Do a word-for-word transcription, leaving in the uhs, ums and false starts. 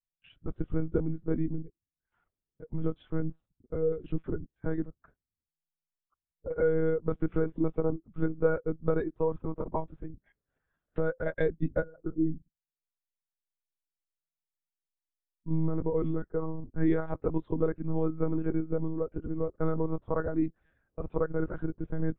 بس فريندز ده بالنسبة لي من مجربتش فريندز. آه شوف فريندز هيعجبك. آه بس فريندز مثلا فريندز ده بدأ يتصور سنة أربعة وتسعين، فدي ما انا بقول لك اه هي حتى بص خد بالك ان هو الزمن غير الزمن والوقت غير الوقت. انا بقعد اتفرج عليه اتفرج عليه في اخر التسعينات،